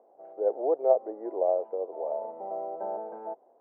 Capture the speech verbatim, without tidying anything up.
that would not be utilized otherwise.